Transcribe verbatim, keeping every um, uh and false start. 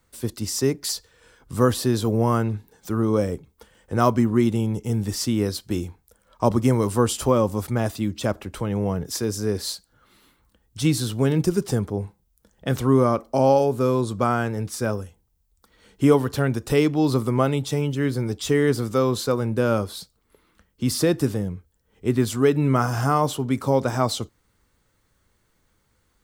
fifty-six, verses one through eight, and I'll be reading in the C S B. I'll begin with verse twelve of Matthew chapter twenty-one. It says this: Jesus went into the temple and threw out all those buying and selling. He overturned the tables of the money changers and the chairs of those selling doves. He said to them, "It is written, my house will be called a house of